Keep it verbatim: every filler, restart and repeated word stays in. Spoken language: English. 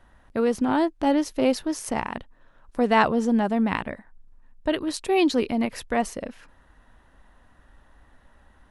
It was not that his face was sad, for that was another matter, but it was strangely inexpressive.